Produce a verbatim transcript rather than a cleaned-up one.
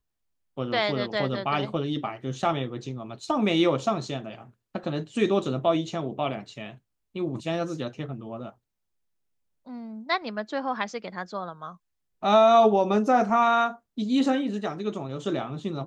或者或者或者八或者一百，就下面有个金额嘛，上面也有上限的呀，他可能最多只能报一千五，报两千，你五千他自己要贴很多的。嗯，那你们最后还是给他做了吗？呃，我们在他医生一直讲这个肿瘤是良性的，